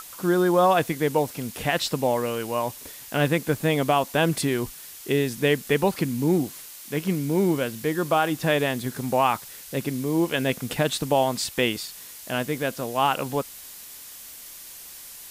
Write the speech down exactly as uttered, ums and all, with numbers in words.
really well. I think they both can catch the ball really well. And I think the thing about them two is they, they both can move. They can move as bigger body tight ends who can block. They can move and they can catch the ball in space. And I think that's a lot of what